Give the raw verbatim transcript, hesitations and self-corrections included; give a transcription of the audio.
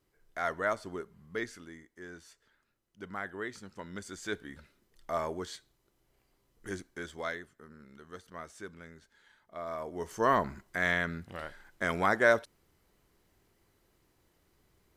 I wrestle with basically is the migration from Mississippi, uh, which his his wife and the rest of my siblings uh, were from, and right. and when I got